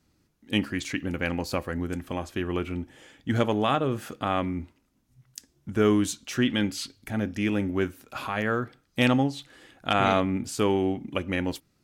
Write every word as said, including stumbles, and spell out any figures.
increased treatment of animal suffering within philosophy of religion, you have a lot of um, those treatments kind of dealing with higher animals. Um, yeah. So like mammals,